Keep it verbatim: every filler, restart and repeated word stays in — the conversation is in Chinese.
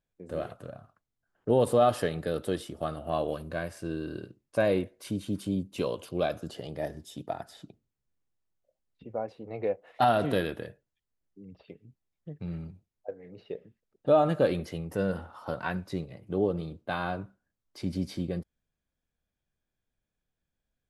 对啊，对啊。如果说要选一个最喜欢的话，我应该是在七七七九出来之前，应该是七八七。七八七那个啊，对对对，引擎，嗯，很明显。对啊，那个引擎真的很安静诶。如果你搭七七七跟